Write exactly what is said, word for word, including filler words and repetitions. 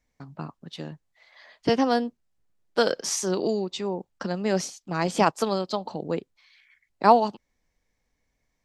吧，我觉得，所以他们的食物就可能没有西马来西亚这么重口味。然后我